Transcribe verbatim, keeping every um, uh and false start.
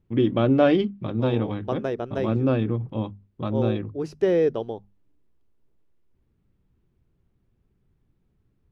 우리 만 나이? 만 나이라고 어, 할 거야? 만나이, 아, 만나이 만 기준. 나이로? 어, 만 어, 나이로. 오십 대 넘어.